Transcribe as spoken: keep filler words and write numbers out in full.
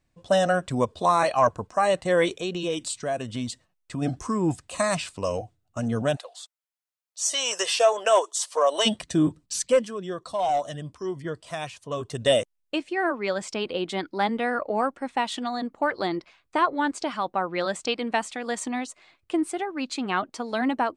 planner to apply our proprietary eighty-eight strategies to improve cash flow on your rentals. See the show notes for a link to schedule your call and improve your cash flow today. If you're a real estate agent, lender, or professional in Portland that wants to help our real estate investor listeners, consider reaching out to learn about